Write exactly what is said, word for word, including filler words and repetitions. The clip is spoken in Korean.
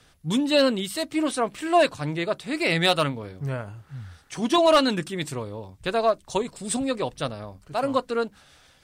문제는 이 세피로스랑 필러의 관계가 되게 애매하다는 거예요. 네. 음. 조정을 하는 느낌이 들어요. 게다가 거의 구속력이 없잖아요. 그쵸. 다른 것들은